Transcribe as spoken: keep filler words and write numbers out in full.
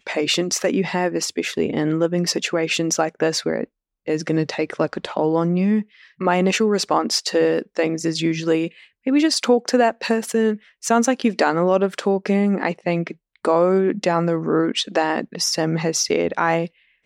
patience that you have, especially in living situations like this where it is going to take like a toll on you. My initial response to things is usually maybe just talk to that person. Sounds like you've done a lot of talking. I think go down the route that Sim has said. I